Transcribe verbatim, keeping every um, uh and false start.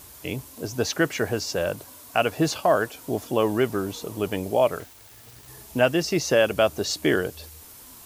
As the scripture has said, out of his heart will flow rivers of living water. Now this he said about the Spirit,